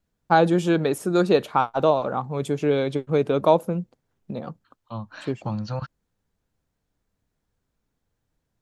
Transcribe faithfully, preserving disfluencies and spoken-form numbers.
他就是每次都写茶道，然后就是就会得高分那样，嗯，就是。广州